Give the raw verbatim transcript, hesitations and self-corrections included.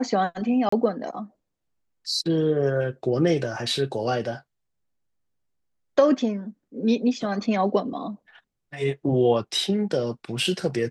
喜欢听摇滚的，是国内的还是国外的？都听。你你喜欢听摇滚吗？哎，我听的不是特别